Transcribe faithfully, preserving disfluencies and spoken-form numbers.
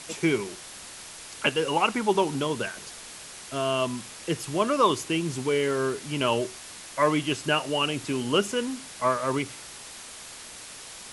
too. And a lot of people don't know that. Um, it's one of those things where, you know, are we just not wanting to listen? Or are we...